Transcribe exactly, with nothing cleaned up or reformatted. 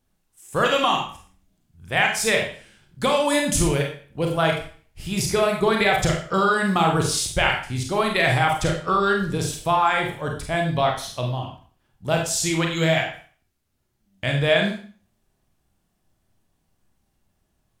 for the month. That's it. Go into it with like, he's going, going to have to earn my respect. He's going to have to earn this five or ten bucks a month. Let's see what you have. And then